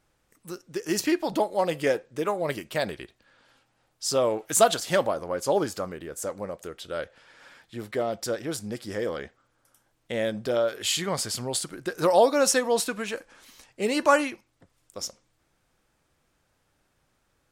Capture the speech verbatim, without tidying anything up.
th- th- these people don't want to get, they don't want to get Kennedy'd. So it's not just him, by the way. It's all these dumb idiots that went up there today. You've got, uh, here's Nikki Haley. And uh, she's going to say some real stupid, they're all going to say real stupid shit. Anybody, listen.